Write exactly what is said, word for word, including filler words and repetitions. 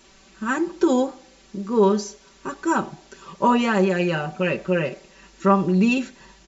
Hantu, ghost, akak. Oh ya ya ya, correct correct. From live